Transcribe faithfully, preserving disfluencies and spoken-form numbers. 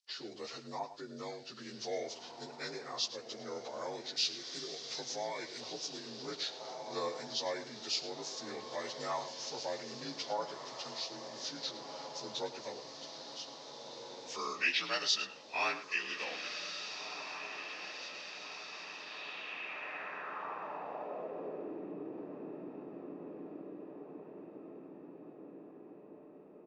molecule that had not been known to be involved in any aspect of neurobiology. So it will provide and hopefully enrich the anxiety disorder field by now providing a new target potentially in the future for drug development. For Nature Medicine, I'm Ailey Dahlman.